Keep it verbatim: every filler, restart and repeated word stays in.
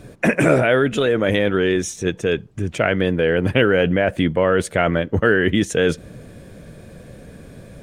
I originally had my hand raised to, to, to chime in there, and then I read Matthew Barr's comment where he says,